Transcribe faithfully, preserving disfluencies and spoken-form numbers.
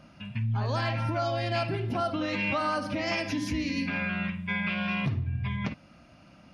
I like throwing up in public bars, can't you see?